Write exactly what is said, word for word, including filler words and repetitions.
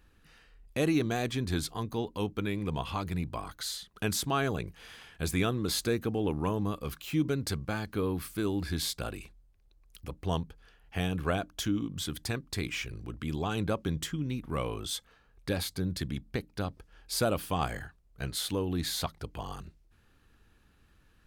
Eddie imagined his uncle opening the mahogany box and smiling as the unmistakable aroma of Cuban tobacco filled his study. The plump, hand-wrapped tubes of temptation would be lined up in two neat rows, destined to be picked up, set afire, and slowly sucked upon.